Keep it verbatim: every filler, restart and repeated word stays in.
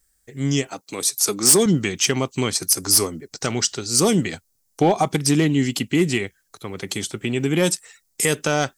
не относится к зомби, чем относится к зомби. Потому что зомби, по определению Википедии, кто мы такие, чтобы ей не доверять, это